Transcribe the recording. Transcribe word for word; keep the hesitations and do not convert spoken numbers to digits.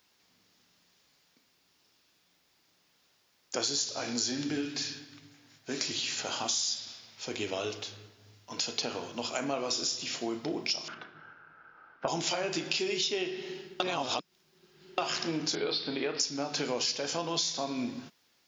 Das ist ein Sinnbild wirklich für Hass, für Gewalt und für Terror. Noch einmal, was ist die frohe Botschaft? Warum feiert die Kirche auch Weihnachten zuerst den Erzmärtyrer Stephanus, dann